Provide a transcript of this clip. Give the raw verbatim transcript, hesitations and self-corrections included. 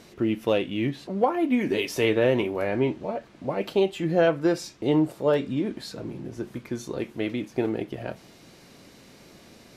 pre-flight use. Why do they say that anyway? I mean, why why can't you have this in-flight use? I mean, is it because like maybe it's gonna make you happy?